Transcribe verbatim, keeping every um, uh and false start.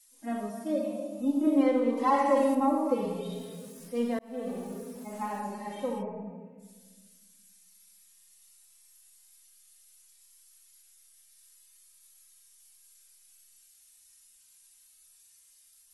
Para você, em primeiro lugar, seria um mau peixe. Você já viu essa raça de cachorro?